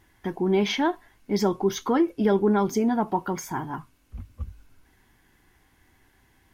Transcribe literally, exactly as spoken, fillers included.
De conèixer és el coscoll i alguna alzina de poca alçada.